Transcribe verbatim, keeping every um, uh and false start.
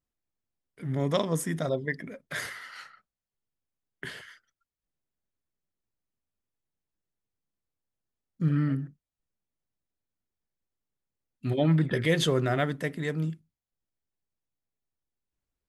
الموضوع بسيط على فكرة. امم ما هو ما بيتاكلش، هو النعناع بيتاكل يا ابني؟